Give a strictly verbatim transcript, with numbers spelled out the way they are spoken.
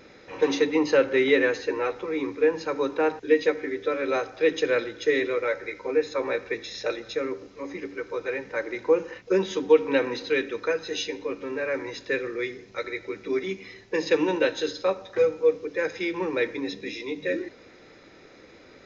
În ședința de ieri a Senatului, în plen, s-a votat legea privitoare la trecerea liceelor agricole, sau mai precis a liceelor cu profil preponderent agricol, în subordinea Ministerului Educației și în coordonarea Ministerului Agriculturii, însemnând acest fapt că vor putea fi mult mai bine sprijinite